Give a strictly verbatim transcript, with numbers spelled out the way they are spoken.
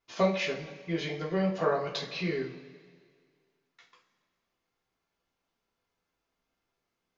function using the room parameter q.